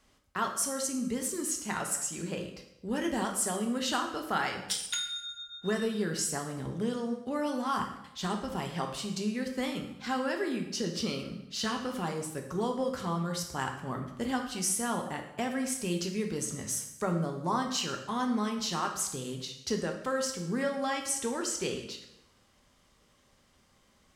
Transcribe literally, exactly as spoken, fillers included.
Outsourcing business tasks you hate? What about selling with Shopify? Whether you're selling a little or a lot, Shopify helps you do your thing, however you cha-ching. Shopify is the global commerce platform that helps you sell at every stage of your business. From the launch your online shop stage to the first real-life store stage.